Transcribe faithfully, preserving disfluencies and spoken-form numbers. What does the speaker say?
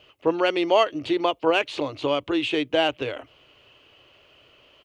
from Remy Martin, Team Up for Excellence. So I appreciate that there.